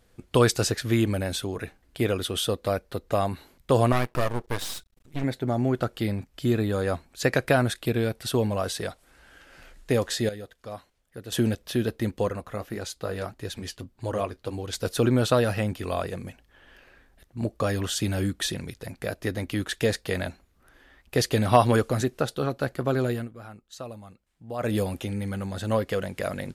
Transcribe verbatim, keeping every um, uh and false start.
toistaiseksi viimeinen suuri kirjallisuussota. Että tota, tuohon aikaan rupesi ilmestymään muitakin kirjoja, sekä käännöskirjoja että suomalaisia teoksia, jotka, joita syytettiin pornografiasta ja ties mistä moraalittomuudesta. Että se oli myös ajan henki laajemmin. Et mukaan ei ollut siinä yksin mitenkään. Tietenkin yksi keskeinen, keskeinen hahmo, joka on sitten taas toisaalta ehkä välillä jäänyt vähän salaman varjoonkin nimenomaan sen oikeudenkäynnin